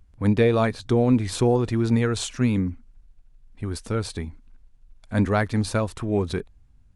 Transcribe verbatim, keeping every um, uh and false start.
When daylight dawned, he saw that he was near a stream. He was thirsty, and dragged himself towards it.